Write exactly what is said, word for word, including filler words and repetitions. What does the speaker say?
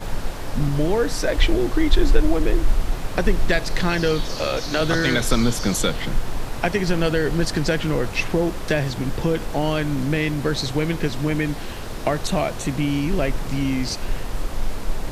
more sexual creatures than women. I think that's kind of uh, another... I think that's a misconception. I think it's another misconception or a trope that has been put on men versus women, because women are taught to be like these